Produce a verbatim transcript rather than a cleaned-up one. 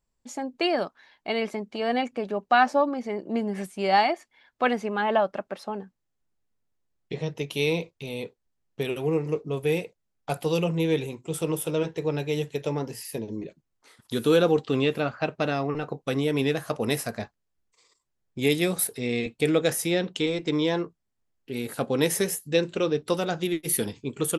sentido, en el sentido en el que yo paso mis, eh, mis necesidades por encima de la otra persona. Fíjate que, eh, pero uno lo, lo ve a todos los niveles, incluso no solamente con aquellos que toman decisiones. Mira, yo tuve la oportunidad de trabajar para una compañía minera japonesa acá. Y ellos, eh, ¿qué es lo que hacían? Que tenían eh, japoneses dentro de todas las divisiones, incluso